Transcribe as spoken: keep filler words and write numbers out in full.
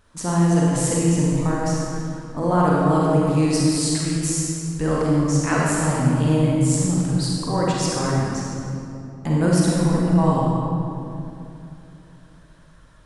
Size of the cities and parks, a lot of lovely views of streets, buildings, outside and in, and some of those gorgeous gardens. And most important of all,